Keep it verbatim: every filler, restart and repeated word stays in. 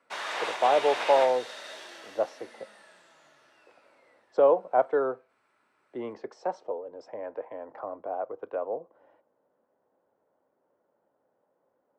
that the Bible calls the Satan. So, after being successful in his hand-to-hand combat with the devil,